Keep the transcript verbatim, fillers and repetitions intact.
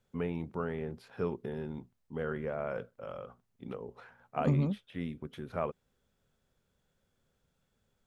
main brands, Hilton, Marriott, uh, you know, mm-hmm. I H G, which is Holiday